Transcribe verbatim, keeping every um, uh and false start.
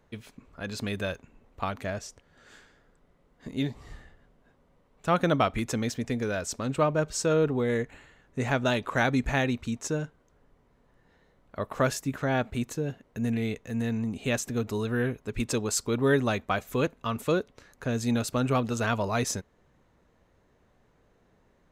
If I just made that podcast. You, talking about pizza makes me think of that SpongeBob episode where they have like Krabby Patty pizza or Krusty Krab pizza, and then he and then he has to go deliver the pizza with Squidward like by foot on foot because you know SpongeBob doesn't have a license.